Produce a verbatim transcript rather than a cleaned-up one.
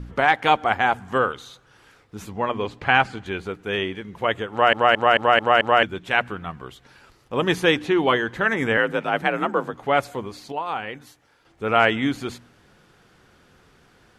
back up a half verse. This is one of those passages that they didn't quite get right, right, right, right, right, right, the chapter numbers. Now, let me say, too, while you're turning there, that I've had a number of requests for the slides that I use this